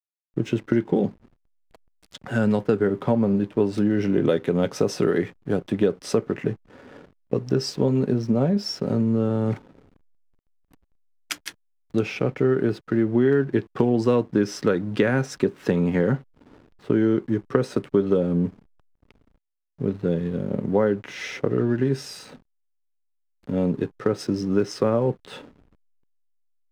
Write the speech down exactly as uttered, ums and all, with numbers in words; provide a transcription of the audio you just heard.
which is pretty cool. And not that very common. It was usually like an accessory you had to get separately. But this one is nice, and uh, the shutter is pretty weird. It pulls out this like gasket thing here. So you, you press it with um with a uh, wired shutter release, and it presses this out.